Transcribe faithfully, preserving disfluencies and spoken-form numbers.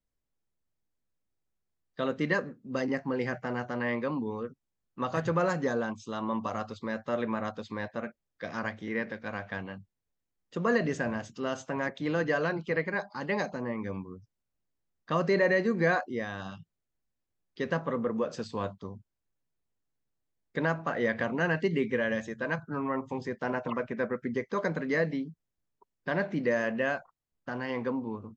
Kalau tidak banyak melihat tanah-tanah yang gembur, maka cobalah jalan selama empat ratus meter, lima ratus meter ke arah kiri atau ke arah kanan. Coba lihat di sana, setelah setengah kilo jalan, kira-kira ada nggak tanah yang gembur? Kalau tidak ada juga, ya kita perlu berbuat sesuatu. Kenapa? Ya karena nanti degradasi tanah, penurunan fungsi tanah tempat kita berpijak itu akan terjadi. Karena tidak ada tanah yang gembur.